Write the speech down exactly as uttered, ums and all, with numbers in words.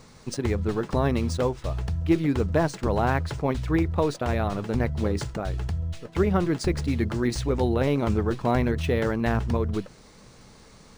density of the reclining sofa give you the best relax. three Post-ion of the neck waist type. The three hundred sixty degree swivel laying on the recliner chair in nap mode with